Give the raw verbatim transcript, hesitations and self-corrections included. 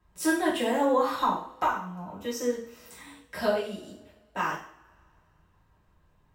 真的觉得我好棒哦，就是可以把